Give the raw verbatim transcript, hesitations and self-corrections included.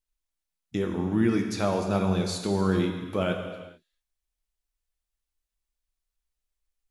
it really tells not only a story, but